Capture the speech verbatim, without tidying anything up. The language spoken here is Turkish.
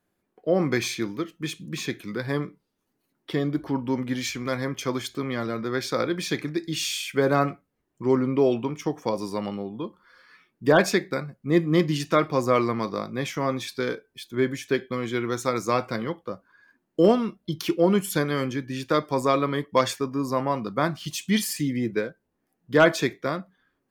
on beş yıldır bir, bir şekilde hem kendi kurduğum girişimler hem çalıştığım yerlerde vesaire bir şekilde işveren rolünde olduğum çok fazla zaman oldu. Gerçekten ne, ne dijital pazarlamada ne şu an işte işte Web üç teknolojileri vesaire zaten yok da on iki on üç sene önce dijital pazarlama ilk başladığı zaman da ben hiçbir C V'de gerçekten